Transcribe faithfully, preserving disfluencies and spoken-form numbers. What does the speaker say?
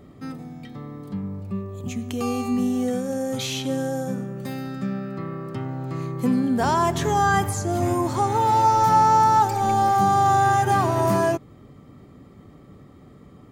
And you gave me a shove, and I tried so hard.